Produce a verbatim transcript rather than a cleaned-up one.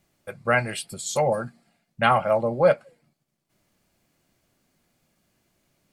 that brandished the sword now held a whip.